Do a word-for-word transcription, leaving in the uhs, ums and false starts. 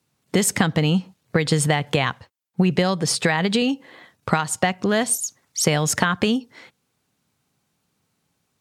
This company bridges that gap. We build the strategy, prospect lists, sales copy,